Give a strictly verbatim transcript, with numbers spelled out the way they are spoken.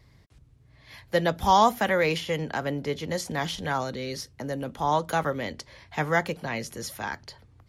The Nepal Federation of Indigenous Nationalities and the Nepal government have recognized this fact.